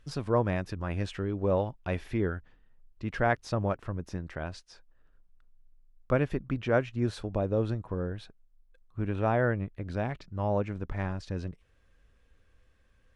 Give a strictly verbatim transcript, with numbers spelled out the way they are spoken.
The of romance in my history will, I fear, detract somewhat from its interests. But if it be judged useful by those inquirers who desire an exact knowledge of the past as an